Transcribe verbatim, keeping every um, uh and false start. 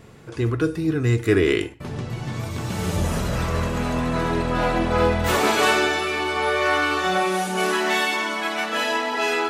අන්තිමට තීරණය කරේ.